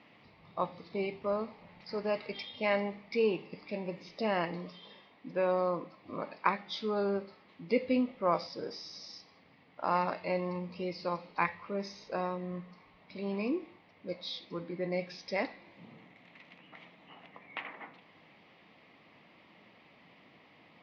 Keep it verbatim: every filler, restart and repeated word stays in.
of the paper so that it can take, it can withstand the actual dipping process uh, in case of aqueous um, cleaning, which would be the next step.